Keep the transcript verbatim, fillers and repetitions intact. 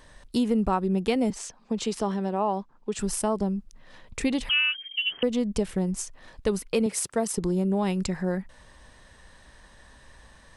Even Bobby McGinnis, when she saw him at all, which was seldom, treated her with a rigid difference that was inexpressibly annoying to her.